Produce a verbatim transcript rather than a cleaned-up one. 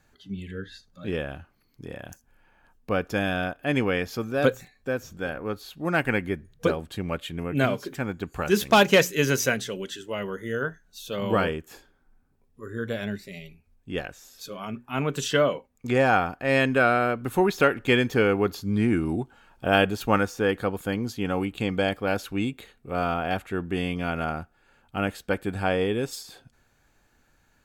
commuters. But. Yeah, yeah. But uh, anyway, so that's but, that's that. Let's, we're not going to get delve too much into it. No, it's kind of depressing. This podcast is essential, which is why we're here. So right, we're here to entertain. Yes. So on on with the show. Yeah, and uh, before we start get into what's new, uh, I just want to say a couple things. You know, we came back last week uh, after being on a unexpected hiatus.